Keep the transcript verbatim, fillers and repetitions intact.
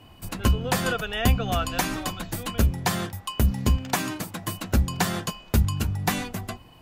There's a little bit of an angle on this, so I'm assuming